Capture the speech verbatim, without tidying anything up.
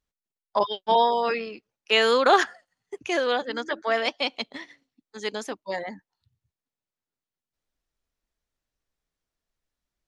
¡Ay! Qué duro, qué duro, así no se puede, así no se puede.